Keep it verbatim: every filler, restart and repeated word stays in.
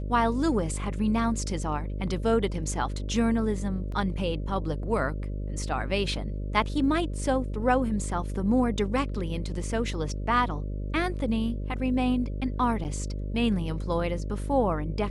While Lewis had renounced his art and devoted himself to journalism, unpaid public work, and starvation, that he might so throw himself the more directly into the socialist battle, Anthony had remained an artist, mainly employed as before in decorating